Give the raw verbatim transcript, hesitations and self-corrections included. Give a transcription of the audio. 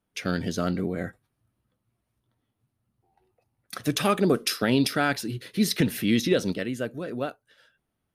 turn his underwear. They're talking about train tracks. He, he's confused. He doesn't get it. He's like, wait, what?